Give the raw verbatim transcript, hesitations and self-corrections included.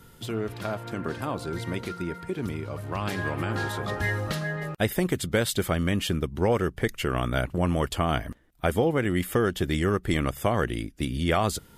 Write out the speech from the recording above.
Reserved half-timbered houses make it the epitome of Rhine romanticism. I think it's best if I mention the broader picture on that one more time. I've already referred to the European authority, the E A S A.